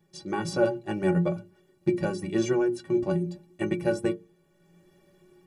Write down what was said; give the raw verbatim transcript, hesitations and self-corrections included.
Massah and Meribah, because the Israelites complained, and because they